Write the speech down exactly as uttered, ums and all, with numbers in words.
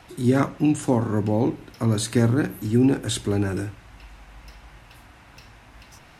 Hi ha un fort revolt a l'esquerra i una esplanada.